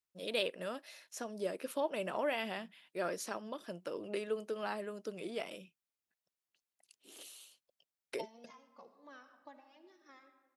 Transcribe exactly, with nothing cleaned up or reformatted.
Nhảy đẹp nữa, xong giờ cái phốt này nổ ra hả? Rồi xong mất hình tượng đi luôn tương lai luôn, tôi nghĩ vậy. Kiểu Ê, thấy cũng, ơ, hông có đáng á ha.